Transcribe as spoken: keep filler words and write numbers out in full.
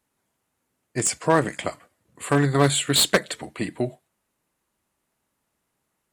It's a private club for only the most respectable people.